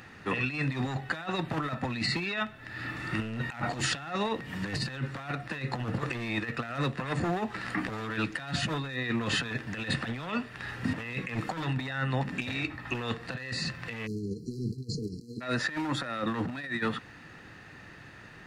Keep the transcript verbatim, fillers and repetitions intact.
El indio buscado por la policía, acusado de ser parte como, y declarado prófugo por el caso de los del español, de el colombiano y los tres. Eh... Agradecemos a los medios